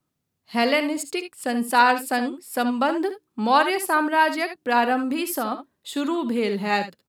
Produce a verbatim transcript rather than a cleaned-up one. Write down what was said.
Hellenistic संसार सङ्ग सम्बन्ध मौर्य साम्राज्यक प्रारम्भहिसँ शुरू भेल होयत।